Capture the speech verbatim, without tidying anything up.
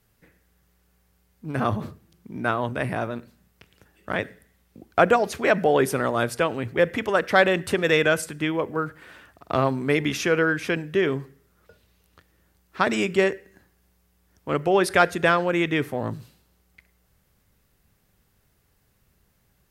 No, no, they haven't, right? Adults, we have bullies in our lives, don't we? We have people that try to intimidate us to do what we're um, maybe should or shouldn't do. How do you get, when a bully's got you down, what do you do for them?